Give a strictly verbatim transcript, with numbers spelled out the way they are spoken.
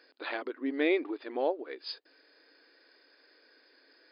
The habit remained with him always.